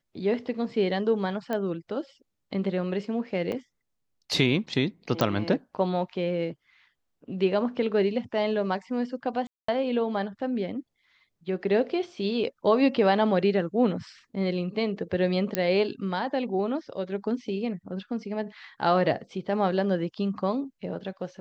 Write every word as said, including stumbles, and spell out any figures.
Yo estoy considerando humanos adultos, entre hombres y mujeres, Sí, sí, eh, totalmente. como que digamos que el gorila está en lo máximo de sus capacidades y los humanos también. Yo creo que sí, obvio que van a morir algunos en el intento, pero mientras él mata a algunos, otros consiguen, otros consiguen matar. Ahora, si estamos hablando de King Kong, es otra cosa.